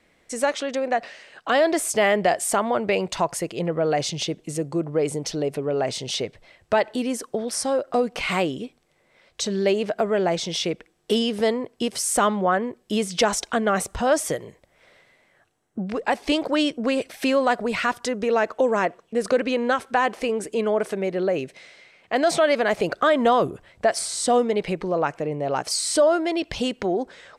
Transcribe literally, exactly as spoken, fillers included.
is actually doing that. I understand that someone being toxic in a relationship is a good reason to leave a relationship, but it is also okay to leave a relationship even if someone is just a nice person. I think we we feel like we have to be like, all right, there's got to be enough bad things in order for me to leave. And that's not even, I think. I know that so many people are like that in their life. So many people